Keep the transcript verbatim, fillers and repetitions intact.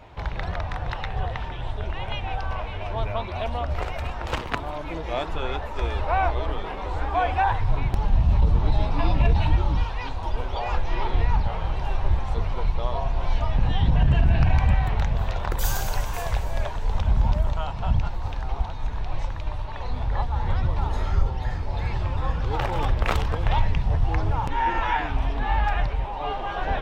Want from the camera? That's a, that's the photo.